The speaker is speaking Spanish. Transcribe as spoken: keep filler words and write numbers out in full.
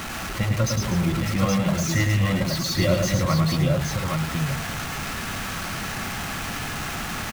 Esta se convirtió en la sede de la Sociedad Cervantina.